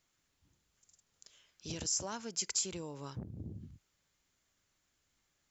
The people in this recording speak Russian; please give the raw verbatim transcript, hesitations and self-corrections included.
ярослава дегтярева